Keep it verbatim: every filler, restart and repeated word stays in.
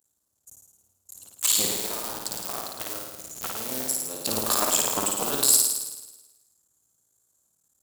Vier Jahre trat eine angemessene demokratische Kontrolle des